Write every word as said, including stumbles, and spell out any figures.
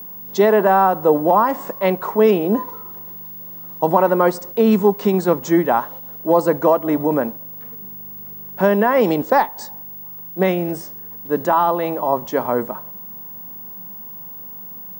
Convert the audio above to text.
Jedediah, the wife and queen of one of the most evil kings of Judah, was a godly woman. Her name, in fact, means the darling of Jehovah.